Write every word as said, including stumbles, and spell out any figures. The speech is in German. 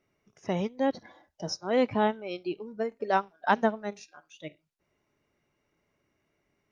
verhindert, dass neue Keime in die Umwelt gelangen und andere Menschen anstecken.